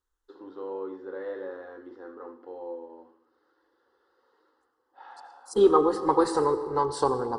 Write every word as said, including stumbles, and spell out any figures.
escluso Israele, mi sembra un po'... Sì, ma, quest- ma questo non, non solo nella